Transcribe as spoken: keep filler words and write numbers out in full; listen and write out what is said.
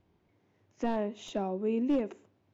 在小维列夫